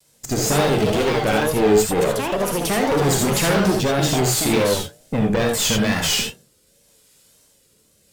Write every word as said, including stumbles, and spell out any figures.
decided to give it back to Israel. It was returned, it was returned to Joshua's field in Beth Shemesh.